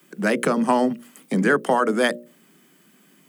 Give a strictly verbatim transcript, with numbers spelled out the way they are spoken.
They come home, and they're part of that